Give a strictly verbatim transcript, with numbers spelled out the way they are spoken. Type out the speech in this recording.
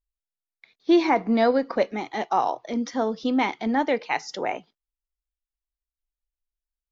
He had no equipment at all until he met another castaway.